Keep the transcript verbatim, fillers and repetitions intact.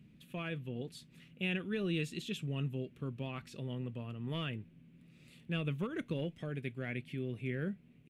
five volts, and it really is, it's just one volt per box along the bottom line. Now the vertical part of the Graticool here